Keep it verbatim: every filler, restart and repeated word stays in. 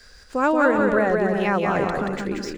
Flour and bread in the Allied countries